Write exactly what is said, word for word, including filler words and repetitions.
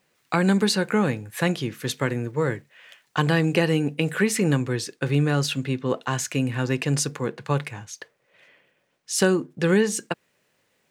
Our numbers are growing. Thank you for spreading the word. And I'm getting increasing numbers of emails from people asking how they can support the podcast. So there is a